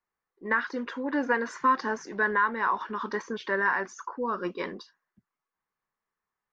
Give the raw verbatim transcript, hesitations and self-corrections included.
Nach dem Tode seines Vaters übernahm er auch noch dessen Stelle als Chorregent.